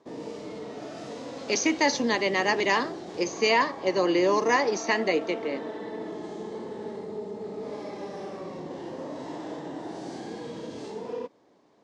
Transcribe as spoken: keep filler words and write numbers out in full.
Hezetasunaren arabera, hezea edo lehorra izan daiteke.